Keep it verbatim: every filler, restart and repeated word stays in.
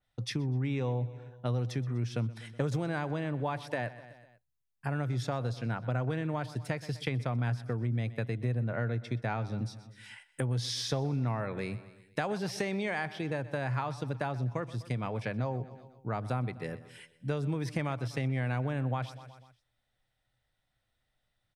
too real, a little too gruesome. It was when I went and watched that, I don't know if you saw this or not, but I went and watched the Texas Chainsaw Massacre remake that they did in the early two thousands. It was so gnarly. That was the same year, actually, that the House of a Thousand Corpses came out, which I know Rob Zombie did. Those movies came out the same year, and I went and watched